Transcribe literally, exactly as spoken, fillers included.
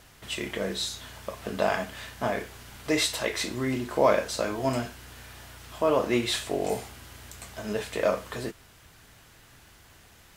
Tube goes up and down. Now this takes it really quiet, so we want to highlight these four and lift it up because it